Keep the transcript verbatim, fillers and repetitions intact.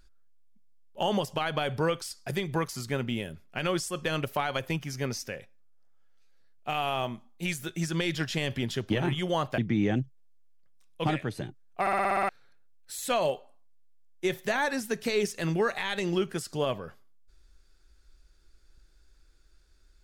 almost bye-bye Brooks. I think Brooks is going to be in. I know he slipped down to five. I think he's going to stay. Um, he's the, he's a major championship winner. Yeah, you want that. He'd be in. one hundred percent. Okay. Uh, so, if that is the case and we're adding Lucas Glover,